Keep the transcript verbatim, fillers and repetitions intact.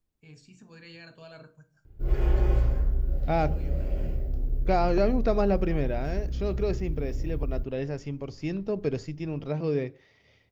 eh, sí se podría llegar a toda la respuesta. Ah, Creo yo. claro, a mí me gusta más la primera, ¿eh? Yo no creo que sea impredecible por naturaleza cien por ciento, pero sí tiene un rasgo de